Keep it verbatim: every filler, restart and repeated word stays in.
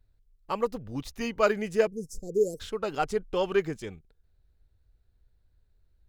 আমরা তো বুঝতেই পারিনি যে আপনি ছাদে একশোটা গাছের টব রেখেছেন!